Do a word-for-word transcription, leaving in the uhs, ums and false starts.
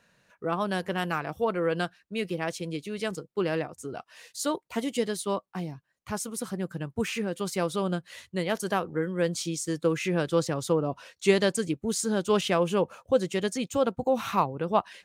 然后呢跟他拿了货的人呢没有给他钱，也就这样子不了了之了。所以他就觉得说，哎呀，他是不是很有可能不适合做销售呢？那要知道人人其实都适合做销售的哦，觉得自己不适合做销售或者觉得自己做的不够好的话，